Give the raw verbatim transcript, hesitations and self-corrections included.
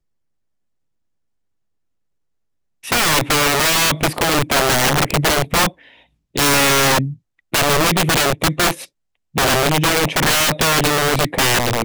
Sí, el problema pues con para por ejemplo, eh, para mí es muy diferente pues, digamos yo llevo mucho rato oyendo música